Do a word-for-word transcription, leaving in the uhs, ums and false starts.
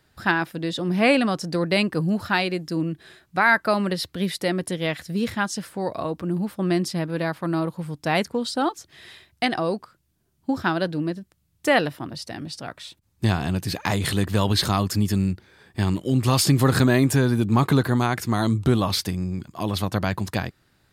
opgave dus om helemaal te doordenken. Hoe ga je dit doen? Waar komen de briefstemmen terecht? Wie gaat ze vooropenen? Hoeveel mensen hebben we daarvoor nodig? Hoeveel tijd kost dat? En ook, hoe gaan we dat doen met het tellen van de stemmen straks? Ja, en het is eigenlijk wel beschouwd niet een, ja, een ontlasting voor de gemeente die het makkelijker maakt, maar een belasting. Alles wat daarbij komt kijken.